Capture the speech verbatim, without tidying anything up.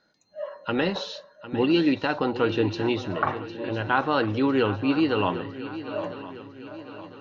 A més, volia lluitar contra el jansenisme, que negava el lliure albiri de l'home.